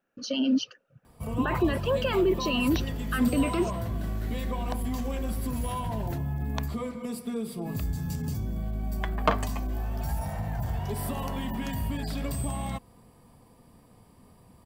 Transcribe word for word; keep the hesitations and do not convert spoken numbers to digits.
changed. But nothing can be changed until it is. Been gone a few winters too long. I couldn't miss this one. It's only big fish in a pond.